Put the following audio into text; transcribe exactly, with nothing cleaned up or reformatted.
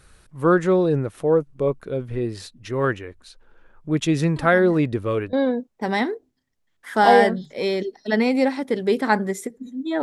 Virgil in the fourth book of his Georgics, which is entirely devoted. امم تمام. ايوه فالأولانية دي راحت البيت عند الست ثانية